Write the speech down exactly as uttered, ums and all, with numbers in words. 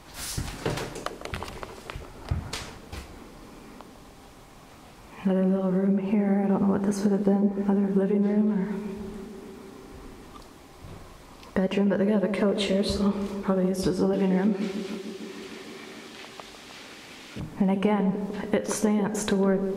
Another little room here. I don't know what this would have been. Another living room or bedroom, but they got a couch here, so probably used as a living room. And again, it slants toward